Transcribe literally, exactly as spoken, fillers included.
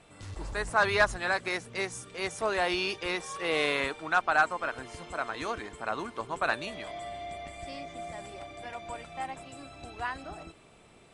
¿Usted sabía, señora, que es, es eso de ahí es eh, un aparato para ejercicios para mayores, para adultos, no para niños? Sí, sí sabía, pero por estar aquí jugando